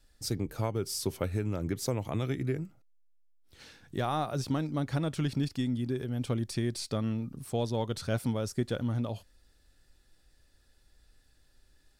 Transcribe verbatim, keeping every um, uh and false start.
Kabels zu verhindern. Gibt es da noch andere Ideen? Ja, also ich meine, man kann natürlich nicht gegen jede Eventualität dann Vorsorge treffen, weil es geht ja immerhin auch